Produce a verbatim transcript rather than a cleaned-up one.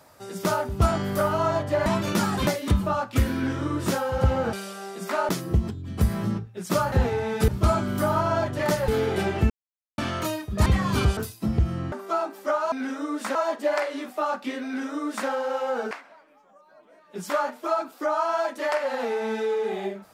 It's Fuck Fuck Friday, hey you fucking loser. It's Fuck, it's Friday, Fuck Friday. Fuck Friday, loser, you fucking loser. It's Fuck Fuck Friday.